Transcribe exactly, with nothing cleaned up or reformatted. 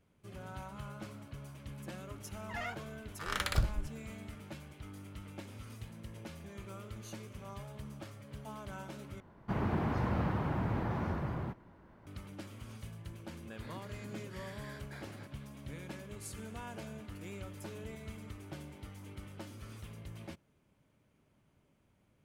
차라를 들어가지 그것이 더 바라기 내 머리 위로 흐르는 수많은 기억들이